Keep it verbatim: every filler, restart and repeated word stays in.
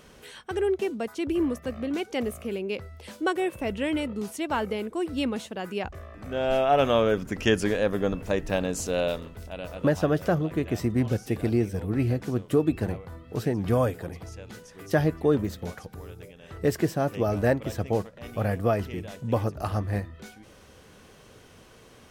अगर उनके बच्चे भी मुस्तकबिल में टेनिस खेलेंगे। मगर फेडरर ने दूसरे वालिदैन को ये मशवरा दिया। मैं समझता हूँ कि किसी भी बच्चे के लिए जरूरी है कि वो जो भी करें उसे एंजॉय करें, चाहे कोई भी स्पोर्ट हो। इसके साथ वालिदैन की सपोर्ट और एडवाइस भी बहुत अहम है।